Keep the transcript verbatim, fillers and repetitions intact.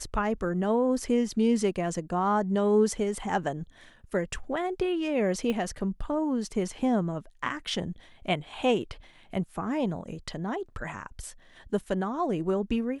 Piper knows his music as a god knows his heaven. For twenty years he has composed his hymn of action and hate, and finally, tonight perhaps, the finale will be revealed.